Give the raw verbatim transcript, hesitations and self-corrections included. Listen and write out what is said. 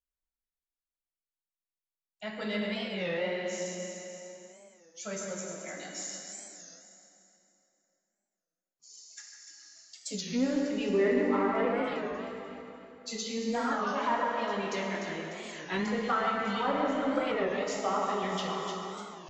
Equanimity is choiceless awareness. To choose to be where you are right now. To choose not to have it feel any differently. And to find what is the way to soften your jaw.